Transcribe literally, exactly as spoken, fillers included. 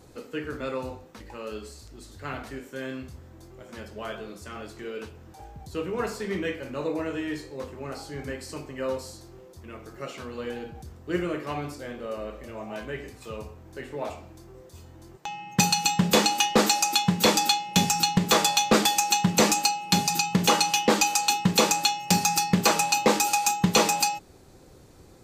the thicker metal because this was kind of too thin. I think that's why it doesn't sound as good. So if you want to see me make another one of these, or if you want to see me make something else, you know, percussion related, leave it in the comments and, uh, you know, I might make it. So thanks for watching.